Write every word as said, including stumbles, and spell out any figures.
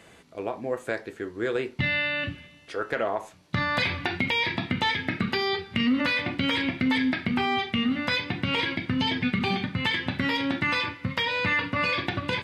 a lot more effect if you really jerk it off.